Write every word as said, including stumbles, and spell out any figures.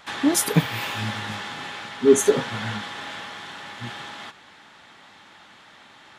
Listo. Listo.